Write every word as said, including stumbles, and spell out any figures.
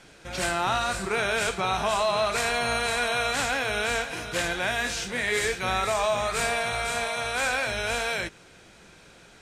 که ابر بهاره دلش بیقراره